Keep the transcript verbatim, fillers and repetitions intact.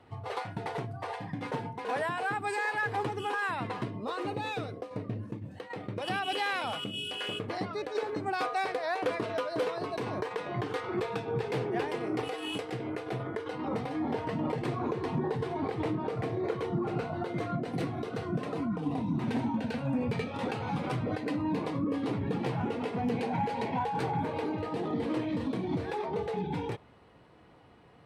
बजा रहा बजा रहा को मत बड़ा मान ले बजा बजा एक ही नहीं बढ़ाता है